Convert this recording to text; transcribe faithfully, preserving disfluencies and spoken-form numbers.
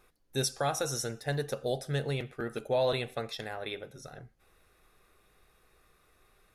This process is intended to ultimately improve the quality and functionality of a design.